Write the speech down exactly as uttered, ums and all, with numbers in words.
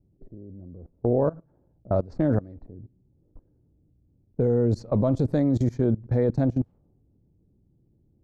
to number four, uh, the snare drum etude. There's a bunch of things you should pay attention to.